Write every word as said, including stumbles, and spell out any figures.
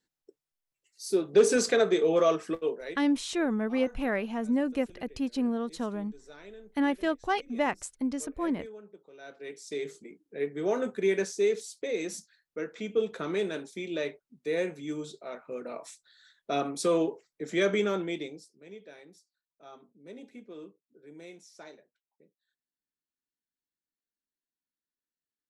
So this is kind of the overall flow, right? I'm sure Maria Perry has no gift at teaching little children, and I feel quite vexed and disappointed. We want to collaborate safely, right? We want to create a safe space where people come in and feel like their views are heard of. Um, so if you have been on meetings, many times, um, many people remain silent.